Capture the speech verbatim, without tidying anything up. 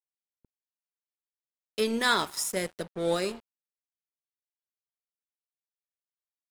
"Enough," said the boy.